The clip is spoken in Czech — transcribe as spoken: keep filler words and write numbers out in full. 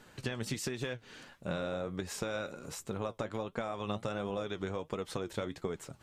Myslíš si, že by se strhla tak velká vlna té nevole, kdyby ho podepsali třeba Vítkovice?